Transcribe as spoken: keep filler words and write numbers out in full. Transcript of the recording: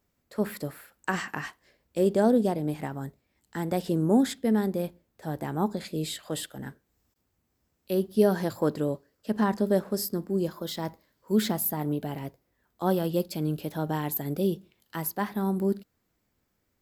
تف تف، اه اه، ای داروگر مهربان، اندکی مشک به من ده تا دماغ خیش خوش کنم. ای گیاه خودرو که پرتو حسن و بوی خوشت هوش از سر میبرد، آیا یک چنین کتاب ارزنده‌ای از بهر آن بود